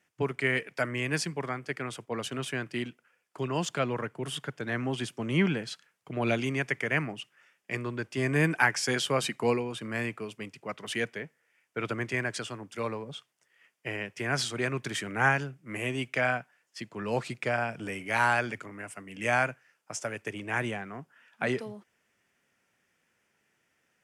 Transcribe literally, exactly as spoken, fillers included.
porque también es importante que nuestra población estudiantil conozca los recursos que tenemos disponibles, como la línea Te Queremos, en donde tienen acceso a psicólogos y médicos veinticuatro siete, pero también tienen acceso a nutriólogos, eh, tienen asesoría nutricional, médica, psicológica, legal, de economía familiar, hasta veterinaria, ¿no? Hay, todo.